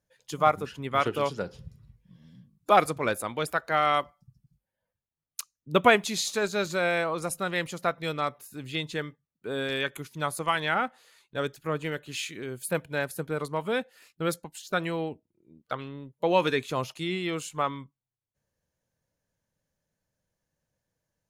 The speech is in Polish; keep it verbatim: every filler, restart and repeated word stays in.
Czy warto, muszę, czy nie warto. Przeczytać. Bardzo polecam, bo jest taka... No powiem ci szczerze, że zastanawiałem się ostatnio nad wzięciem jakiegoś finansowania. Nawet prowadziłem jakieś wstępne, wstępne rozmowy. Natomiast po przeczytaniu tam połowy tej książki już mam